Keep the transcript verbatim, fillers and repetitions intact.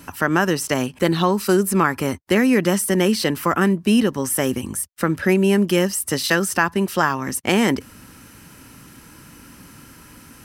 For Mother's Day, then Whole Foods Market. They're your destination for unbeatable savings, from premium gifts to show-stopping flowers and